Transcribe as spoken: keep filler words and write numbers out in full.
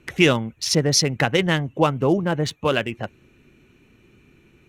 acción se desencadenan cuando una despolarización